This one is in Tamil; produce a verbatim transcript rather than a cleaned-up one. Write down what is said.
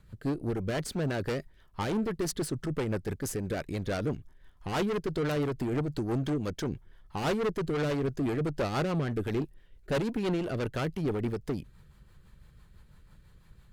ஒரு பேட்ஸ்மேனாக ஐந்து டெஸ்ட் சுற்றுப்பயணத்திற்கு சென்றார் என்றாலும், ஆயிரத்து தொள்ளாயிரத்து எழுபத்து ஒன்று மற்றும் ஆயிரத்து தொள்ளாயிரத்து எழுபத்து ஆறாம் ஆண்டுகளில் கரீபியனில் அவர் காட்டிய வடிவத்தை